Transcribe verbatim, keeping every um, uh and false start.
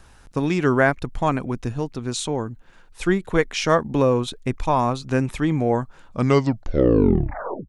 The leader rapped upon it with the hilt of his sword. Three quick, sharp blows, a pause, then three more, another pause.